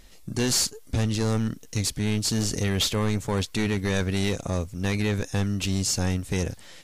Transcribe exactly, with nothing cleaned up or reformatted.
This pendulum experiences a restoring force due to gravity of negative mg sine theta.